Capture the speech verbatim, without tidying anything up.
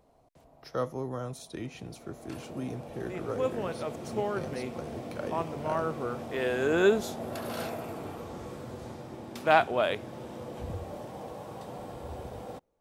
Travel around stations for visually impaired riders. The equivalent of toward me on the Marver is that way.